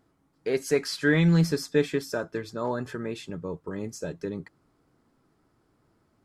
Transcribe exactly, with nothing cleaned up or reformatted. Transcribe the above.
It's extremely suspicious that there's no information about brains that didn't